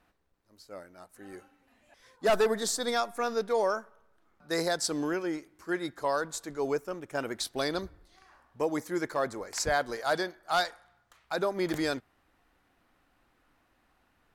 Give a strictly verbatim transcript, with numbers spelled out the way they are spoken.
I'm sorry, not for you. Yeah, they were just sitting out in front of the door. They had some really pretty cards to go with them to kind of explain them, but we threw the cards away. Sadly, I didn't. I, I don't mean to be un.